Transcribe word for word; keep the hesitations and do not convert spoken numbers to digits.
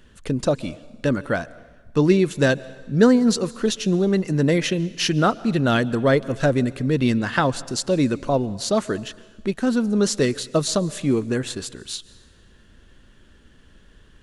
Kentucky, Democrat, believed that millions of Christian women in the nation should not be denied the right of having a committee in the House to study the problem of suffrage because of the mistakes of some few of their sisters.